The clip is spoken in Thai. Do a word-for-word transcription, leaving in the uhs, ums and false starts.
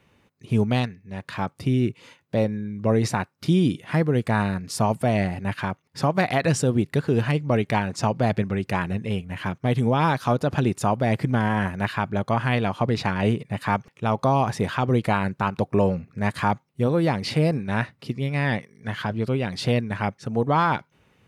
Human นะครับที่เป็นบริษัทที่ให้บริการซอฟต์แวร์นะครับซอฟต์แวร์ as a service ก็คือให้บริการซอฟต์แวร์เป็นบริการนั่นเองนะครับหมายถึงว่าเขาจะผลิตซอฟต์แวร์ขึ้นมานะครับแล้วก็ให้เราเข้าไปใช้นะครับเราก็เสียค่าบริการตามตกลงนะครับยกตัวอย่างเช่นนะคิดง่ายๆนะครับยกตัวอย่างเช่นนะครับสมมุติว่า